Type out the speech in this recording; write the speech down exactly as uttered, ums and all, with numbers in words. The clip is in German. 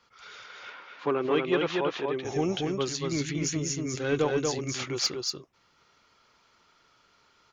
Voller Neugierde folgt er dem Hund über sieben Wiesen, sieben Wälder und sieben Flüsse.